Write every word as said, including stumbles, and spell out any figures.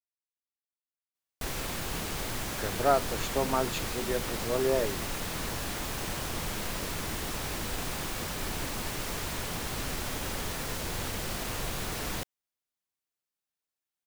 Брат, что мальчик себе позволяет?